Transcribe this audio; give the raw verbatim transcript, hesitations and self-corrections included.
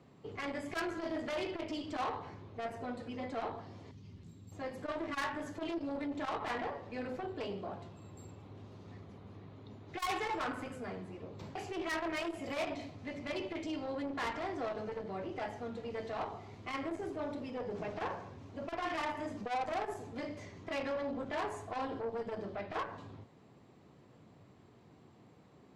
And this comes with this very pretty top. That's going to be the top. So it's going to have this fully woven top and a beautiful plain bottom. Price at one six nine zero. Next we have a nice red with very pretty woven patterns all over the body. That's going to be the top. And this is going to be the dupatta. Dupatta has this borders with thread woven buttas all over the dupatta.